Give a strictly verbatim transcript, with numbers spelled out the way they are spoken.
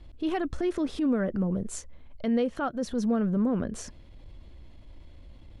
He had a playful humor at moments, and they thought this was one of the moments.